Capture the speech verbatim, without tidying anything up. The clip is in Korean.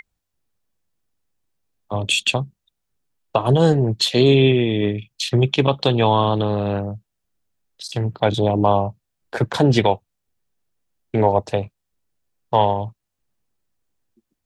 아, 진짜? 나는 제일 재밌게 봤던 영화는 지금까지 아마 극한 직업인 것 같아. 어,